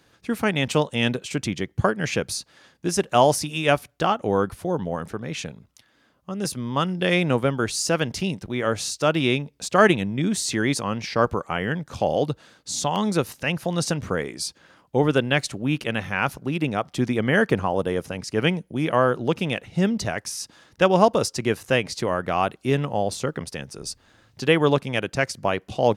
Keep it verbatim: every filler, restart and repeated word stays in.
through financial and strategic partnerships. Visit L C E F dot org for more information. On this Monday, November seventeenth, we are studying starting a new series on Sharper Iron called Songs of Thankfulness and Praise. Over the next week and a half leading up to the American holiday of Thanksgiving, we are looking at hymn texts that will help us to give thanks to our God in all circumstances. Today we're looking at a text by Paul